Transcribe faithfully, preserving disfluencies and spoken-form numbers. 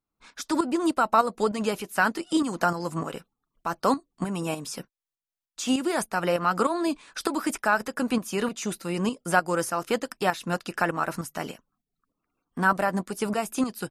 чтобы Билл не попала под ноги официанту и не утонула в море. Потом мы меняемся. Чаевые оставляем огромные, чтобы хоть как-то компенсировать чувство вины за горы салфеток и ошметки кальмаров на столе. На обратном пути в гостиницу